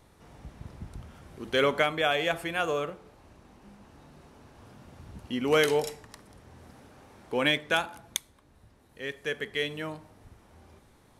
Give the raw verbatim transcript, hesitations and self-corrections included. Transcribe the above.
Usted lo cambia ahí a afinador y luego conecta este pequeño